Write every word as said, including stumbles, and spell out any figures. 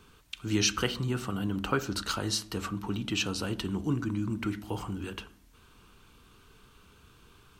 Wir sprechen hier von einem Teufelskreis, der von politischer Seite nur ungenügend durchbrochen wird.